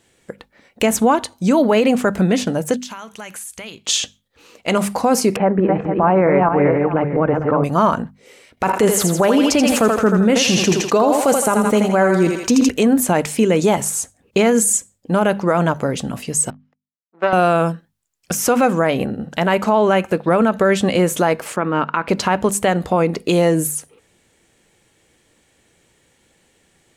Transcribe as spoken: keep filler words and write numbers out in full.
Guess what? You're waiting for permission. That's a childlike stage. And of course, you can be inspired with like what is going on. But this waiting for permission to go for something where you deep inside feel a yes is not a grown-up version of yourself. The sovereign, and I call like the grown-up version is like from an archetypal standpoint is